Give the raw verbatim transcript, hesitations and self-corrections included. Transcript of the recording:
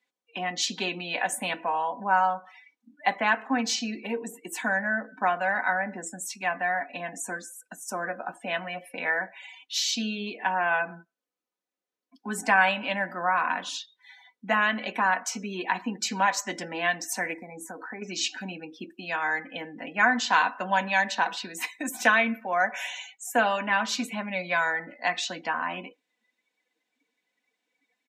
and she gave me a sample. Well, at that point, she it was it's her and her brother are in business together, and it's sort of a, sort of a family affair. She um, was dying in her garage. Then it got to be, I think, too much. The demand started getting so crazy. She couldn't even keep the yarn in the yarn shop, the one yarn shop she was, was dying for. So now she's having her yarn actually dyed.